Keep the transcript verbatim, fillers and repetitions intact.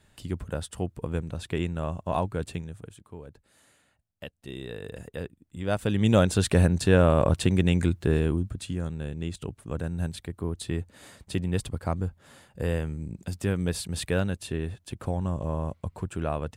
kigger på deres trup, og hvem der skal ind og, og afgøre tingene for F C K, at, at det, ja, i hvert fald i mine øjne, så skal han til at, at tænke en enkelt uh, ude på tieren uh, Næstrup, hvordan han skal gå til, til de næste par kampe. Um, altså det med, med skaderne til, til Corner og, og Kutulava, det,